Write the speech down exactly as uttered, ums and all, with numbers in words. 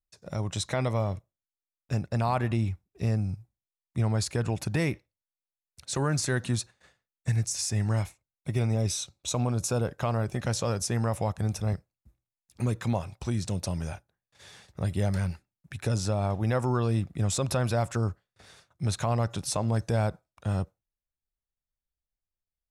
uh, which is kind of a an, an oddity in, you know, my schedule to date. So we're in Syracuse, and it's the same ref. I get on the ice. Someone had said it, Connor, I think I saw that same ref walking in tonight. I'm like, come on, please don't tell me that. I'm like, yeah, man, because uh, we never really, you know, sometimes after misconduct or something like that, uh,